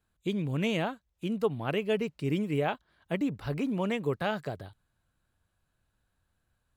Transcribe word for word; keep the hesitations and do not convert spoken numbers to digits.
ᱤᱧ ᱢᱚᱱᱮᱭᱟ ᱤᱧ ᱫᱚ ᱢᱟᱨᱮ ᱜᱟᱹᱰᱤ ᱠᱤᱨᱤᱧ ᱨᱮᱭᱟᱜ ᱟᱹᱰᱤ ᱵᱷᱟᱜᱮᱧ ᱢᱚᱱᱮ ᱜᱚᱴᱟ ᱟᱠᱟᱫᱟ ᱾